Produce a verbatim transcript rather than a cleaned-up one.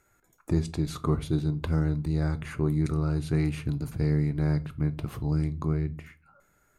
This discourse is in turn the actual utilization, the very enactment of language.